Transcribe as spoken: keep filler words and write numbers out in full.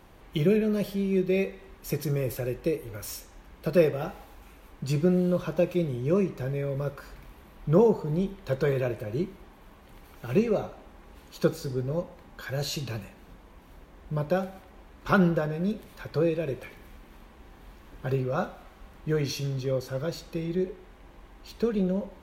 いろいろな比喩で説明されています。例えば、自分の畑に良い種をまく農夫に例えられたり、あるいは一粒のからし種、またパン種に例えられたり、あるいは良い真珠を探している一人の